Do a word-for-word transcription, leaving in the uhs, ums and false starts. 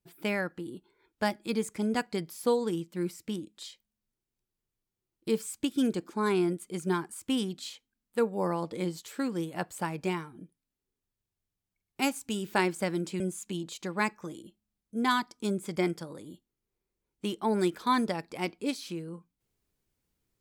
therapy, but it is conducted solely through speech. If speaking to clients is not speech, the world is truly upside down. S B five seventy-two speech directly, not incidentally. The only conduct at issue